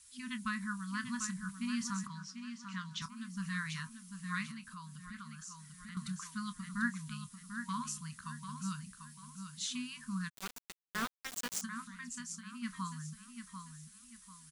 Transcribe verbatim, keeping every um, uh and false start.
Cuted by her relentless and perfidious uncles, Count John of Bavaria, rightly called the Pitiless, and Duke Philip of Burgundy, falsely called the Good, she who had crowned Princess Lady of Holland.